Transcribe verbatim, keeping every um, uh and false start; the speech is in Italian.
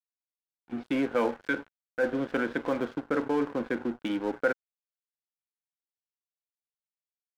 I Seahawks raggiunsero il secondo Super Bowl consecutivo per